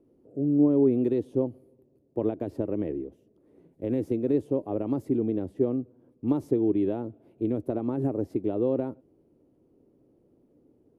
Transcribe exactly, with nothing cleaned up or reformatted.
un nuevo ingreso por la calle Remedios. En ese ingreso habrá más iluminación, más seguridad y no estará más la recicladora